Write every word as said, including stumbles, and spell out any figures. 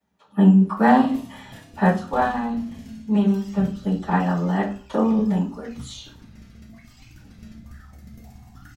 Lingua patois means simply dialectal language.